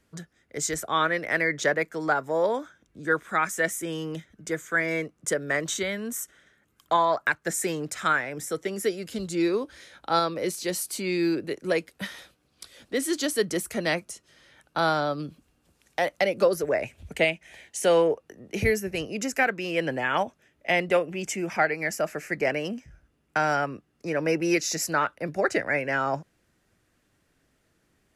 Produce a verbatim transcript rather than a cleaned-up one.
It's just on an energetic level. You're processing different dimensions all at the same time. So things that you can do um, is just to, like, this is just a disconnect. Um, and, and it goes away. Okay. So here's the thing. You just got to be in the now and don't be too hard on yourself for forgetting. Um, you know, maybe it's just not important right now.